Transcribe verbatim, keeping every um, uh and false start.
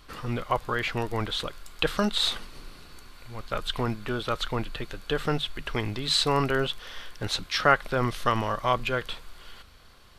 On the operation, we're going to select difference. What that's going to do is that's going to take the difference between these cylinders and subtract them from our object.